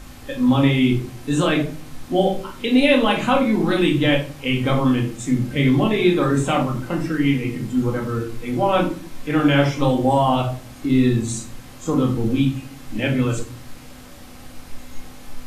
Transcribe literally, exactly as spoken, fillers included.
and money is like, well, in the end, like, how do you really get a government to pay money? They're a sovereign country, they can do whatever they want. International law is sort of a weak, nebulous